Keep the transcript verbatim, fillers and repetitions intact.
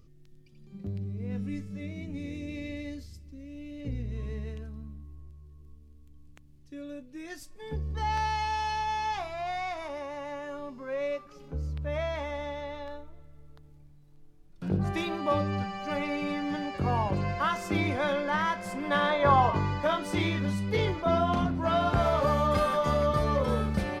Everything is still till a distant bell breaks the spell. Steamboat the dreaming call, I see her lights now, y'all. Come see the steamboat roll.